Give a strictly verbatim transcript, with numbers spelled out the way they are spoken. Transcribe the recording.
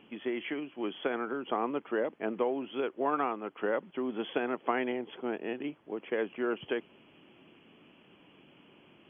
these issues with senators on the trip and those that weren't on the trip through the Senate Finance Committee, which has jurisdiction